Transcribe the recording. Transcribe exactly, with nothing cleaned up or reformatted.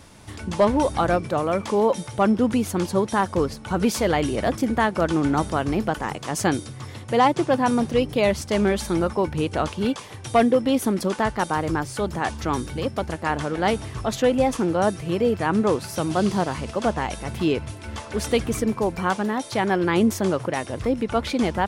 बहु अरब डलरको पनडुब्बी सम्झौताको भविष्यलाई लिएर चिन्ता गर्नु नपर्ने बताएका छन्। बेलायती प्रधानमन्त्री केयर स्टेमरसँगको भेट अघि पनडुब्बी सम्झौताका बारेमा सोध्दा ट्रम्पले पत्रकारहरूलाई अस्ट्रेलियासँग धेरै राम्रो सम्बन्ध रहेको बताएका थिए। उस्तै किसिमको भावना च्यानल नाइनसँग कुरा गर्दै विपक्षी नेता